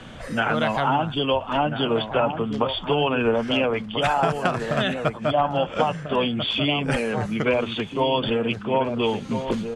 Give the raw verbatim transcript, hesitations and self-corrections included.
No, no, Angelo, Angelo no, è stato Angelo, il bastone Angelo, della mia vecchiaia, abbiamo fatto insieme diverse cose, ricordo